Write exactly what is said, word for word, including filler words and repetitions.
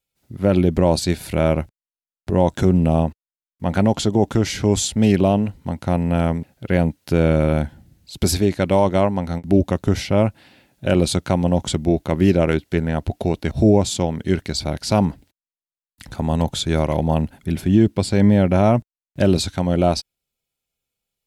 Väldigt bra siffror. Bra kunna. Man kan också gå kurs hos Milan. Man kan eh, rent eh, specifika dagar. Man kan boka kurser. Eller så kan man också boka vidareutbildningar på K T H som yrkesverksam. Kan man också göra om man vill fördjupa sig mer där. Eller så kan man ju läsa